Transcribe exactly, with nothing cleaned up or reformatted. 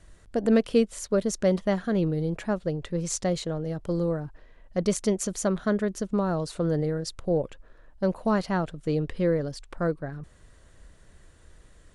But the McKeiths were to spend their honeymoon in travelling to his station on the Upper Leura, a distance of some hundreds of miles from the nearest port, and quite out of the imperialist programme.